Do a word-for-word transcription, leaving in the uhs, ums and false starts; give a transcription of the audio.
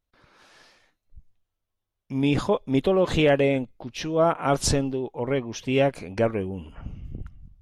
Mitologiaren kutsua hartzen du horrek guztiak gaur egun.